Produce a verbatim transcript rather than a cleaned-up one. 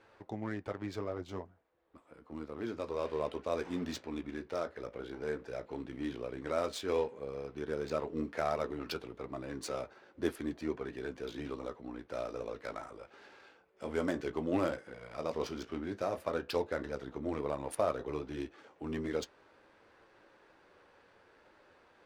Il Comune di Tarvisio e la Regione? No, il Comune di Tarvisio è stato dato la totale indisponibilità che la Presidente ha condiviso, la ringrazio, eh, di realizzare un C A R A, quindi un centro di permanenza definitivo per i richiedenti asilo nella comunità della Val Canale. Ovviamente il Comune eh, ha dato la sua disponibilità a fare ciò che anche gli altri comuni vorranno fare, quello di un'immigrazione